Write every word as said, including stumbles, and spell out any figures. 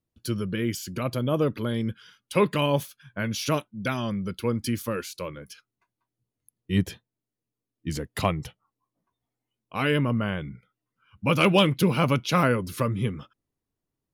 to the base, got another plane, took off, and shot down the twenty-first on it. It is a cunt. I am a man, but I want to have a child from him.